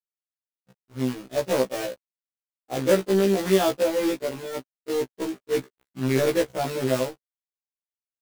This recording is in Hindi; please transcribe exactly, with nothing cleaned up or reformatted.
ऐसा होता है। अगर तुम्हें नहीं आता है ये करना तो तुम एक मिरर के सामने जाओ